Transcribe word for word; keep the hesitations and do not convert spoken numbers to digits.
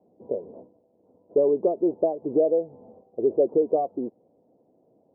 Okay. So we've got this back together. I guess I take off these